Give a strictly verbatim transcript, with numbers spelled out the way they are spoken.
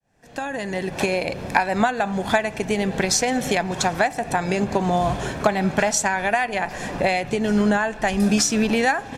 En el que además las mujeres que tienen presencia muchas veces también como con empresas agrarias eh, tienen una alta invisibilidad.